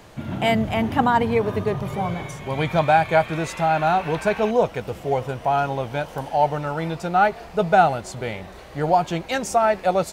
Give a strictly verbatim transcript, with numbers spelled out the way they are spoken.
and, and come out of here with a good performance. When we come back after this timeout, we'll take a look at the fourth and final event from Auburn Arena tonight, the balance beam. You're watching Inside L S U.